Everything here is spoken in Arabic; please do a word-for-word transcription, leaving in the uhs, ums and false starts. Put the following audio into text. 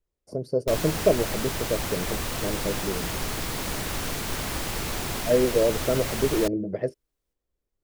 خمسة تسعة، عشان تسعة ما بحبوش كشخص يعني، ما بحبش اسمع له خالص ليه يعني. ايوه، بس انا ما بحبوش يعني، بحس